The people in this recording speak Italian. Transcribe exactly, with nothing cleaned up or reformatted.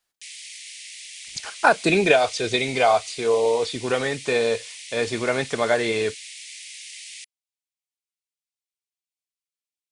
Ah, ti ringrazio, ti ringrazio. Sicuramente, eh, sicuramente magari